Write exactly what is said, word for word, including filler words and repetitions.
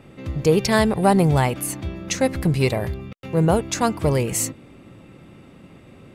daytime running lights, trip computer, remote trunk release,